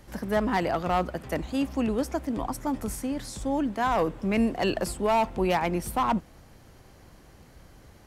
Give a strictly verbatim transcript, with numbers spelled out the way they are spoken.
استخدامها لأغراض التنحيف، واللي وصلت إنه أصلا تصير سولد أوت من الأسواق، ويعني صعب